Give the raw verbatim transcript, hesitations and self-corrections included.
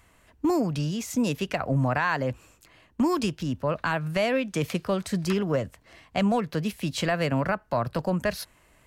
Moody significa umorale. Moody people are very difficult to deal with. È molto difficile avere un rapporto con persone